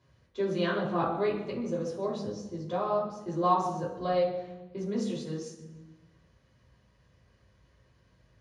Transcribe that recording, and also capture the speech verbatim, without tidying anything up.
Josiana thought great things of his horses, his dogs, his losses at play, his mistresses.